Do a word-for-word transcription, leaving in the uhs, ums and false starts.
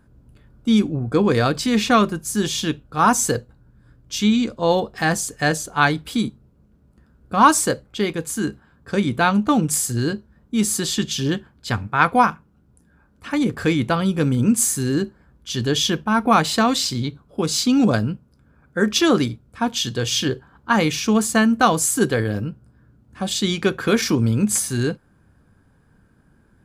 第五个我要介绍的字是 gossip， G O S S I P。gossip 这个字可以当动词，意思是指讲八卦。它也可以当一个名词，指的是八卦消息或新闻。而这里它指的是爱说三道四的人，它是一个可数名词。